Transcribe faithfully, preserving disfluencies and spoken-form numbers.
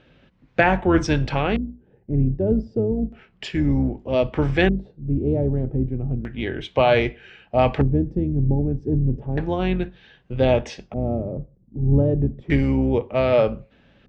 backwards in time, and he does so to uh, prevent the A I rampage in one hundred years by uh, preventing moments in the timeline that uh, led to uh,